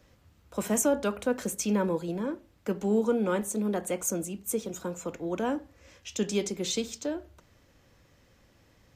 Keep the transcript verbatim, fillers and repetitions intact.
Professor Doktor Christina Morina, geboren neunzehnhundertsechsundsiebzig in Frankfurt (Oder), studierte Geschichte